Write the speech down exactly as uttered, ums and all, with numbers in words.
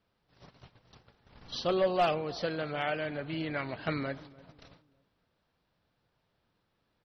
صلى الله وسلم على نبينا محمد